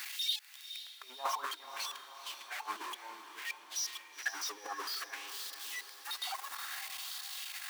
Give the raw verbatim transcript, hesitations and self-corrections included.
Ella fue quien la convirtió en